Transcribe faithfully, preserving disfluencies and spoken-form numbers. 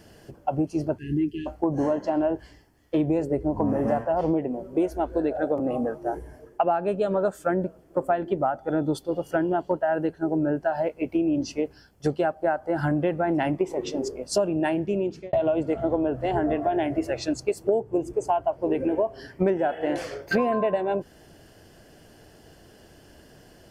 अभी चीज़ बता दें कि आपको dual channel A B S देखने को मिल जाता है और मिड में, बेस में आपको देखने को नहीं मिलता। अब आगे की हम अगर फ्रंट प्रोफाइल की बात करें दोस्तों, तो फ्रंट में आपको टायर देखने को मिलता है अठारह इंच के, जो कि आपके आते हैं हंड्रेड बाई नाइन्टी सेक्शंस के, सॉरी नाइनटीन इंच के एलॉयज देखने को मिलते हैं हंड्रेड बाई नाइन्टी सेक्शंस के, स्पोक व्हील्स के साथ आपको देखने को मिल जाते हैं। Three hundred M M